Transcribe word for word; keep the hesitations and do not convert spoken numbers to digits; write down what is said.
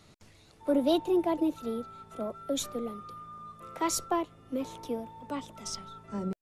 voru vitringarnir þrír frá Austurlöndum, Kaspar, Melkíor og Baltasar.